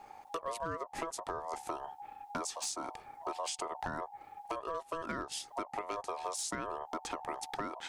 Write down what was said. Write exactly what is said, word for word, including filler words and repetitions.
It must be the principle of the thing, as he said, that he stood apart. Then anything else that prevented his signing the temperance pledge.